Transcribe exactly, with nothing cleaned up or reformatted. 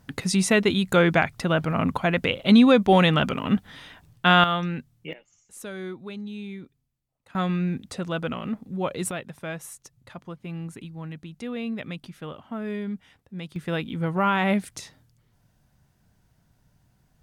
because you said that you go back to Lebanon quite a bit, and you were born in Lebanon. Um, yes. So when you come to Lebanon, what is like the first couple of things that you want to be doing that make you feel at home, that make you feel like you've arrived?